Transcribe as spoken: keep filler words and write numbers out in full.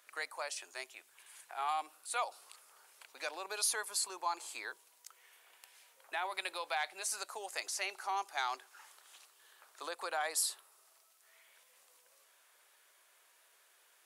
Great question, thank you. Um, so, we got a little bit of surface lube on here. Now we're going to go back, and this is the cool thing, same compound, the liquid ice.